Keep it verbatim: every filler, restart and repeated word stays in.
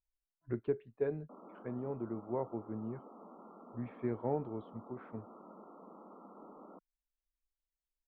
Le capitaine, craignant de le voir revenir, lui fait rendre son cochon.